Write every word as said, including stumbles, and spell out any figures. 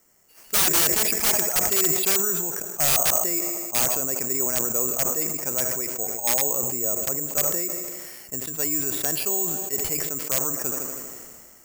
So the texture pack is updated. Servers will uh, update. I'll actually make a video whenever those update because I have to wait for all of the uh, plugins to update. And since I use Essentials, it takes them forever because